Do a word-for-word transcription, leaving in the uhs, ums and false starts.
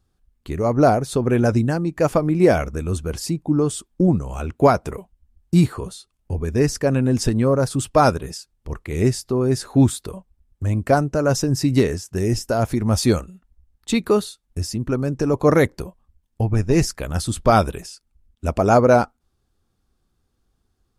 Quiero hablar sobre la dinámica familiar de los versículos uno al cuatro. Hijos, obedezcan en el Señor a sus padres, porque esto es justo. Me encanta la sencillez de esta afirmación. Chicos, es simplemente lo correcto. Obedezcan a sus padres. La palabra